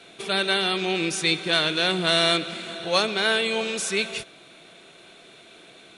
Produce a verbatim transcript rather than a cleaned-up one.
فلا ممسك لها وما يمسك